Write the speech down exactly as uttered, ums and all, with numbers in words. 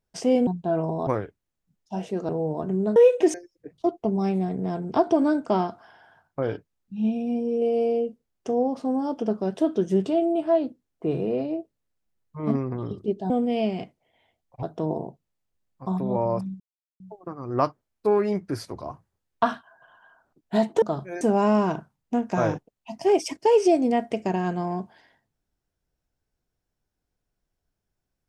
せなんだろう、はい。最終がもう、でもなんか、ちょっとマイナーになる。あとなんか、はい。えーっと、その後だからちょっと受験に入って、う何聞いん。てたのね、あと、ああの、とは、そうだな、ラットインプスとか。あ、ラットか。実えは、なんか、はい。社会、社会人になってから、あの、